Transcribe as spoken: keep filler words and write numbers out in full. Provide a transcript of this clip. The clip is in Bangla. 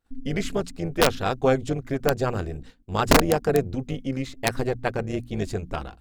ইলিশ মাছ কিনতে আসা কয়েকজন ক্রেতা জানালেন, মাঝারি আকারের দুটি ইলিশ এক হাজার টাকা দিয়ে কিনেছেন তাঁরা।